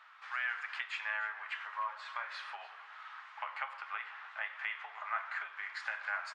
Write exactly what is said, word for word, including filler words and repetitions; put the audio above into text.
rear of the kitchen area, which provides space for quite comfortably eight people, and that could be extended out